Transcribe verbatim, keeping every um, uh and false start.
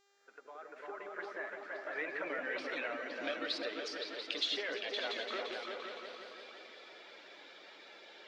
At the bottom, forty percent of income earners in our member states can share in economic growth.